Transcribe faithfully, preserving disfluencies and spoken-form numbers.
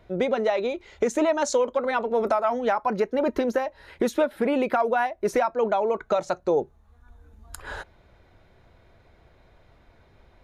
भी बन जाएगी। इसलिए मैं शॉर्टकट में आपको बता रहा हूं, यहां पर जितने भी थीम्स है इस पे फ्री लिखा हुआ है, इसे आप लोग डाउनलोड कर सकते हो।